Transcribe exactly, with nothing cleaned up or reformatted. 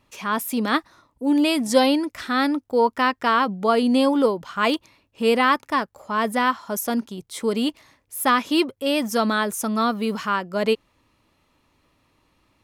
छयासीमा, उनले जैन खान कोकाका बैनेउलो भाइ हेरातका ख्वाजा हसनकी छोरी साहिब ए जमालसँग विवाह गरे।